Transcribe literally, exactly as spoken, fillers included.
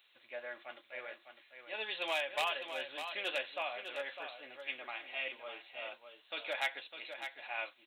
together and fun to play with. The other reason why I bought it was as soon as I saw it, the very first thing that came to my head was uh, Tokyo Hackerspace used to have